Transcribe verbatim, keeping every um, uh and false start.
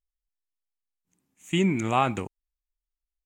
Finnlando